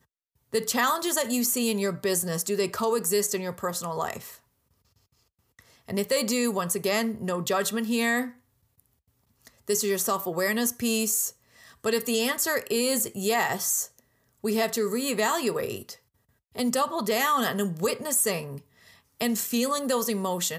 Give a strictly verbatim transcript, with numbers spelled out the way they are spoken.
The challenges that you see in your business, do they coexist in your personal life? And if they do, once again, no judgment here. This is your self-awareness piece. But if the answer is yes, we have to reevaluate and double down on witnessing and feeling those emotions